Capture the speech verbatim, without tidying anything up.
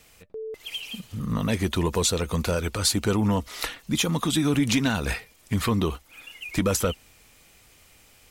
Non è che tu lo possa raccontare, passi per uno, diciamo così, originale. In fondo, ti basta